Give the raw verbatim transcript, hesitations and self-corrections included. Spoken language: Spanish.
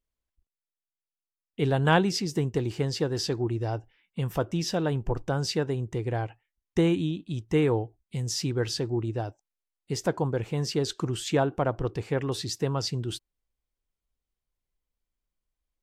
El análisis de inteligencia de seguridad enfatiza la importancia de integrar T I y T O en ciberseguridad. Esta convergencia es crucial para proteger los sistemas industriales